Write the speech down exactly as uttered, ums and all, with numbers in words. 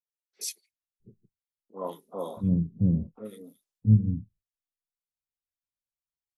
어, 어. 음, 음, 음, 음.